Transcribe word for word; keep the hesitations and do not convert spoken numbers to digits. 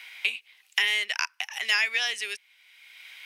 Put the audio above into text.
And I, and I realized it was